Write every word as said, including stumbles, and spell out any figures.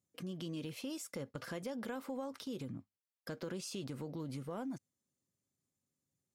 Княгиня Рифейская, подходя к графу Валкирину, который, сидя в углу дивана,